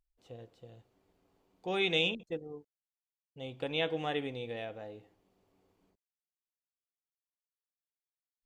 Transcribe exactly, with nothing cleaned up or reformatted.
अच्छा अच्छा, कोई नहीं, चलो। नहीं, कन्याकुमारी भी नहीं गया भाई।